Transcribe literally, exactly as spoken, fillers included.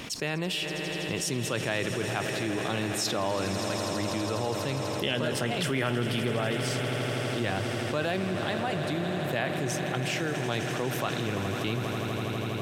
Spanish, and it seems like I would have to uninstall and like redo the whole thing. Yeah, and that's like hey, three hundred gigabytes. Yeah, but I'm I might do that because I'm sure my profile, you know, my game